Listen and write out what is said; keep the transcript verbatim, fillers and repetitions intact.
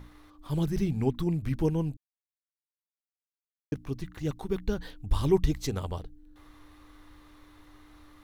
আমাদের এই নতুন বিপণন প্রতিক্রিয়া খুব একটা ভালো ঠেকছে না আমার।